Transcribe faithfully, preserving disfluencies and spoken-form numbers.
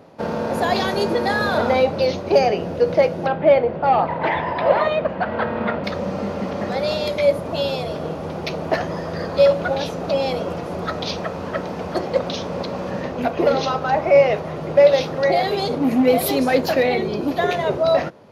That's all y'all need to know. My name is Teddy, so take my panties off. What? My name is Penny. Jake wants panties. I put them on my head. They look great. Let me see my tranny.